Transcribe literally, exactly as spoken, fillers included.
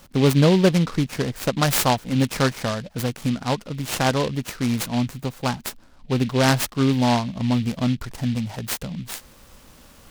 There was no living creature except myself in the churchyard as I came out of the shadow of the trees onto the flat, where the grass grew long among the unpretending headstones.